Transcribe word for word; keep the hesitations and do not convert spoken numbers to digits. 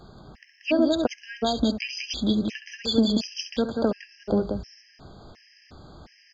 Девочка родилась тысяча девятьсот восемьдесят четвёртого года.